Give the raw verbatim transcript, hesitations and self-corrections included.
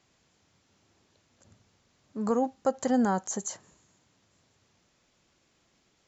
группа тринадцать